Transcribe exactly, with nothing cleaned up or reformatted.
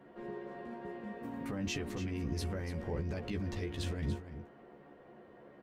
Friendship for me is very important. That give and take is very important.